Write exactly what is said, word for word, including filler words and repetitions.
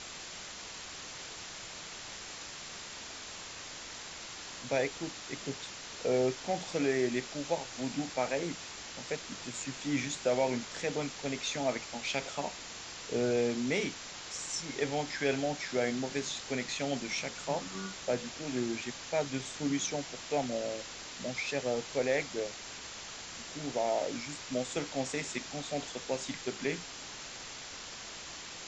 Bah écoute, écoute, euh, contre les, les pouvoirs vaudou, pareil, en fait, il te suffit juste d'avoir une très bonne connexion avec ton chakra. Euh, mais si éventuellement tu as une mauvaise connexion de chakra, bah du coup, je j'ai pas de solution pour toi, mon, mon cher euh, collègue. Du coup, bah, juste mon seul conseil, c'est concentre-toi, s'il te plaît.